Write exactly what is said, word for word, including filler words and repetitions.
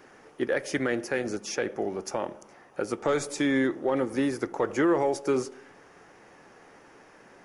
it actually maintains its shape all the time. As opposed to one of these, the Quadura holsters,